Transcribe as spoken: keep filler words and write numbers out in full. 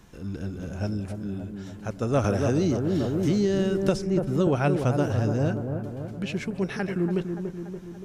حتى ظاهرة هذه هي تسليط الضوء على الفضاء هذا باش نشوفوا نحل حلول.